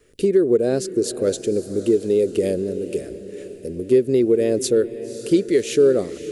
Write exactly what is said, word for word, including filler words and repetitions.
Peter would ask this question of McGivney again and again, and McGivney would answer, "Keep your shirt on."